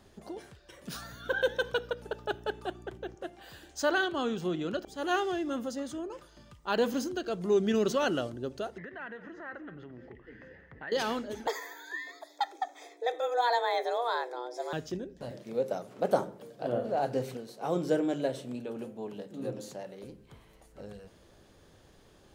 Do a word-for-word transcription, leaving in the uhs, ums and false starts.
እኮ ሰላማዊ ሰው የሆነ ሰላማዊ መንፈሳዊ ሰው ነው አደፍርስን ተቀብሎ የሚኖር ሰው አለ አሁን ገብቷል ግን አደፍርስ አይደለም ስሙ እኮ አይ አሁን ልብ ብሎ አለማየት ነው ማለት ነው ሰማችንን በጣም በጣም አደፍርስ አሁን ዘርመላሽ የሚለው ልብ ወለድ ለምሳሌ